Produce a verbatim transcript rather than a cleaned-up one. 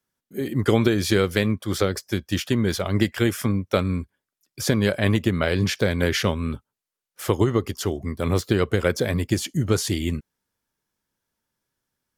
Im Grunde ist ja, wenn du sagst, die Stimme ist angegriffen, dann sind ja einige Meilensteine schon vorübergezogen. Dann hast du ja bereits einiges übersehen.